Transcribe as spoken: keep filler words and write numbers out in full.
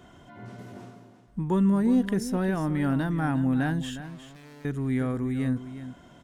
بنمایه قصه‌های عامیانه معمولاً رویارویی